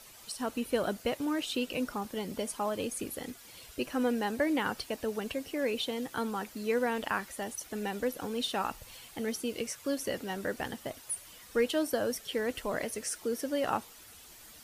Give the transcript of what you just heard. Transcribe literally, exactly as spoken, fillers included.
to help you feel a bit more chic and confident this holiday season. Become a member now to get the winter curation, unlock year-round access to the members-only shop, and receive exclusive member benefits. Rachel Zoe's Curateur is exclusively off